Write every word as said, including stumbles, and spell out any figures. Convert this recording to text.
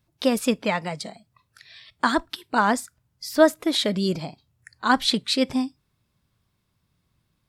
कैसे त्यागा जाए। आपके पास स्वस्थ शरीर है, आप शिक्षित हैं,